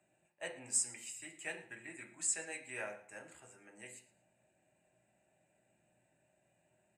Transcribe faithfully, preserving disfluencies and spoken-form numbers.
ad nesmekti kan belli deg ussan-agi iɛeddan xedmen yak